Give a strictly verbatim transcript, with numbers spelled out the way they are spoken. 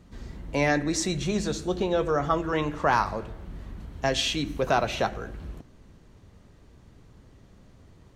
And we see Jesus looking over a hungering crowd as sheep without a shepherd.